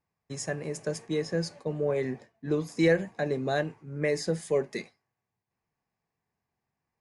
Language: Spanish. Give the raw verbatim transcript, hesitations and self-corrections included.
Realizan estas piezas como el luthier alemán Messe Forte.